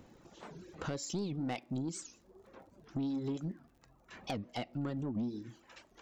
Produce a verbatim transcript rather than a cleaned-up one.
Percy McNeice, Wee Lin, and Edmund Wee.